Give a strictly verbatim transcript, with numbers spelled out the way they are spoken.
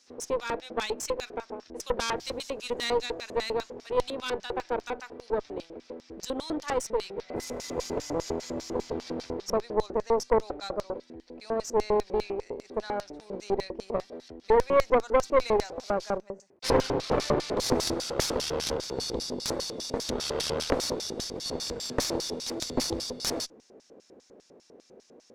उसके बाद में बाइक से करता था, इसको डांटते भी थे गिर जाएगा कर जाएगा, पर ये नहीं मानता था, करता था खूब अपने, जुनून था इसको एक। सभी बोलते थे इसको रोका करो, क्यों इसने भी इतना छूट दी रखी है, फिर भी ये जबरदस्ती ले जाता था घर में से।